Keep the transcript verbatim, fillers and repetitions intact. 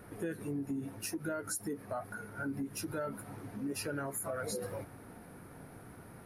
It is located in the Chugach State Park and the Chugach National Forest.